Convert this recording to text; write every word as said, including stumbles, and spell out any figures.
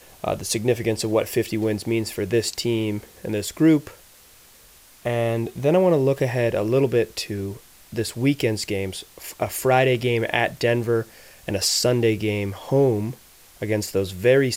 uh, the significance of what fifty wins means for this team and this group. And then I want to look ahead a little bit to this weekend's games, a Friday game at Denver and a Sunday game home against those very